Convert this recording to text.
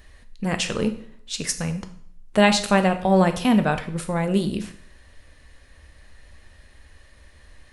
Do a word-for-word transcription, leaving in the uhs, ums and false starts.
Naturally, she explained, that I should find out all I can about her before I leave.